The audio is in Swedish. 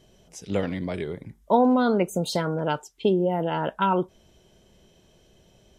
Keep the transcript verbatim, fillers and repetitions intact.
learning by doing. Om man liksom känner att P R är allt